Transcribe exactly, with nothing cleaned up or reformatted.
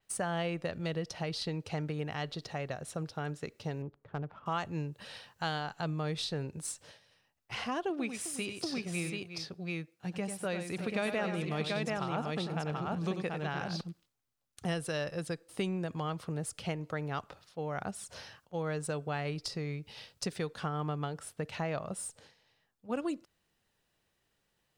say that meditation can be an agitator. Sometimes it can kind of heighten uh, emotions. How do we, we sit, sit, we with, sit with, I guess, I guess those, those, if we go down the emotions path and kind of look at that as a as a thing that mindfulness can bring up for us, or as a way to to feel calm amongst the chaos, what do we